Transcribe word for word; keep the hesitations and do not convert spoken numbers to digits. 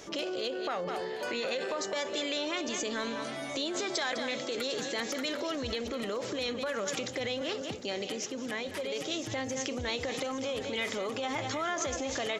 के एक पाव। तो ये एक पाव सफ़ेद तिल लिए हैं जिसे हम तीन से चार मिनट के लिए इस तरह से बिल्कुल मीडियम टू लो फ्लेम पर रोस्टेड करेंगे, यानी कि इसकी भुनाई करें। देखिए इस तरह से इसकी भुनाई करते हुए मुझे एक मिनट हो गया है। थोड़ा सा इसने कलर